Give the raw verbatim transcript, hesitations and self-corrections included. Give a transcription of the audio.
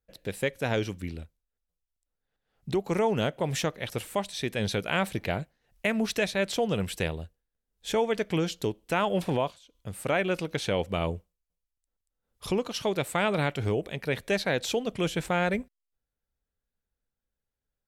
Het perfecte huis op wielen. Door corona kwam Jacques echter vast te zitten in Zuid-Afrika en moest Tessa het zonder hem stellen. Zo werd de klus totaal onverwachts een vrij letterlijke zelfbouw. Gelukkig schoot haar vader haar te hulp en kreeg Tessa het zonder kluservaring